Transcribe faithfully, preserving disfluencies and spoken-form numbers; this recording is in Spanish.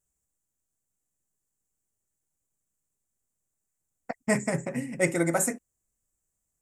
Es que lo que pasa es